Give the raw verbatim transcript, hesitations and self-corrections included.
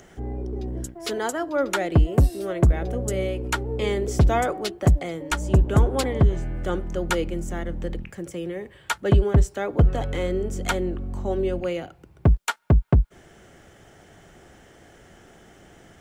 So now that we're ready, you want to grab the wig and start with the ends. You don't want to just dump the wig inside of the container, but you want to start with the ends and comb your way up.